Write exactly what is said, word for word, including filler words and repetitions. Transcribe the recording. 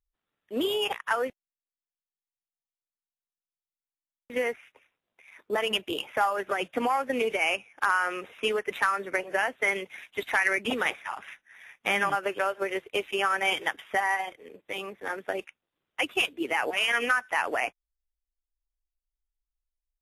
me, I was just letting it be. So I was like, tomorrow's a new day, um, see what the challenge brings us, and just try to redeem myself. And a lot of the girls were just iffy on it and upset and things, and I was like, I can't be that way, and I'm not that way.